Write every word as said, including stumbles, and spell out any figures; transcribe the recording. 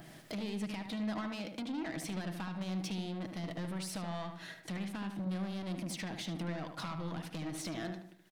he's a captain in the Army Engineers. He led a five-man team that oversaw thirty-five million dollars in construction throughout Kabul, Afghanistan.